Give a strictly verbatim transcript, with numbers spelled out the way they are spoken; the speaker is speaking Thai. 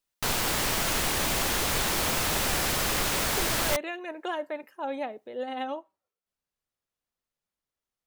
ทำไมเรื่องนั้นกลายเป็นข่าวใหญ่ไปแล้ว